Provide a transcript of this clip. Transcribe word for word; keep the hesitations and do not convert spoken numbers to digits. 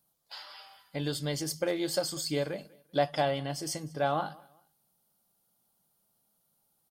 En los meses previos a su cierre, la cadena se centraba